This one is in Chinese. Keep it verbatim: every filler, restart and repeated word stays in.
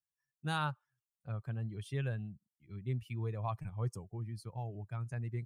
那呃，可能有些人有练 P U A 的话，可能还会走过去说：“哦，我刚刚在那边